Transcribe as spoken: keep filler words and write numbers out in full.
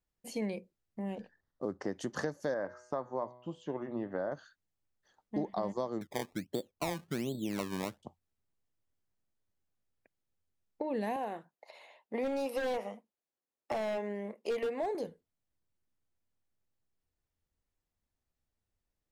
Fasciné. Oui. Ok, tu préfères savoir tout sur l'univers ou Mhm. avoir une quantité infinie d'imagination? Oula, l'univers euh, et le monde?